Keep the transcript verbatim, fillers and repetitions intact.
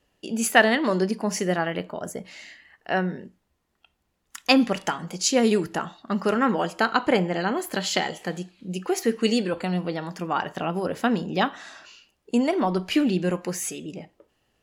di stare nel mondo, di considerare le cose. Um, è importante, ci aiuta ancora una volta a prendere la nostra scelta di, di questo equilibrio che noi vogliamo trovare tra lavoro e famiglia in, nel modo più libero possibile.